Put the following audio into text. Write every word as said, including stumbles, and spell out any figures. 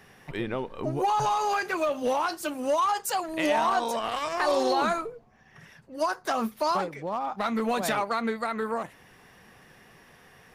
You know. Whoa! Whoa! What? What? What? Hello? Hello? What the fuck? Wait, what? Rambo, watch Wait. out! Rambo, Rambo, right.